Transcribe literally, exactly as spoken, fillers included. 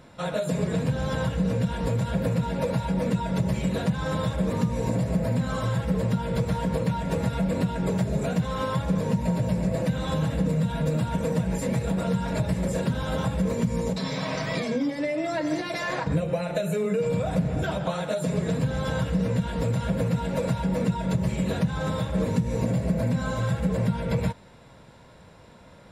నా పాట చూడు నా పాట చూడు